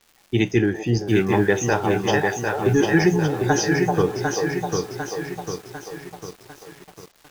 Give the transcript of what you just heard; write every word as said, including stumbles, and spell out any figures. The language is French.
Il était le fils de Mangasar et de Eugénie à ce époque.